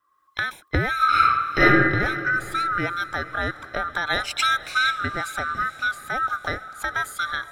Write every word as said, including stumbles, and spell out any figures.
अंतर्राष्ट्रीय खेल दिवस